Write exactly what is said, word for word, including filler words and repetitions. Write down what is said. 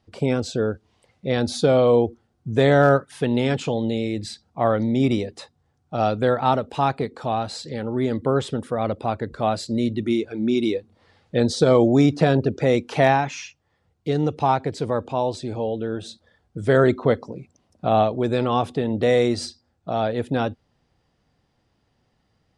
cancer. And so their financial needs are immediate. Uh, their out-of-pocket costs and reimbursement for out-of-pocket costs need to be immediate. And so we tend to pay cash in the pockets of our policyholders very quickly, uh, within often days, uh, if not